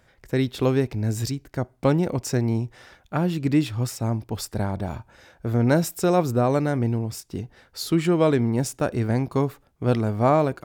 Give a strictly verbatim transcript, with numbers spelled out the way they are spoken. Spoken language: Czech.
který člověk nezřídka plně ocení, až když ho sám postrádá. V ne zcela vzdálené minulosti sužovaly města i venkov vedle válek